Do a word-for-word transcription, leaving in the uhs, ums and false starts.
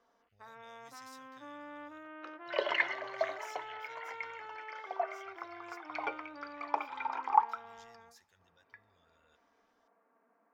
Ouais, bah oui, c'est sûr que le G R C, en fait, euh, ça favorise pas euh, le fait de, de naufragéger, donc c'est comme des bateaux. euh,